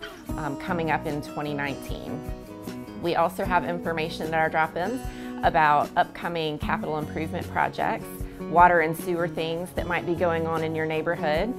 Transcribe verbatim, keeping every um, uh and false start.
um, coming up in twenty nineteen. We also have information at our drop-ins about upcoming capital improvement projects, water and sewer things that might be going on in your neighborhood,